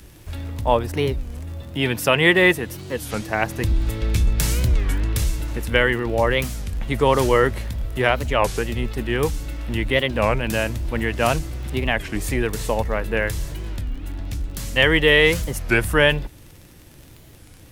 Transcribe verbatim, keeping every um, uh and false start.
Obviously, even sunnier days, it's, it's fantastic. It's very rewarding. You go to work, you have a job that you need to do, and you get it done, and then when you're done, you can actually see the result right there. Every day is different.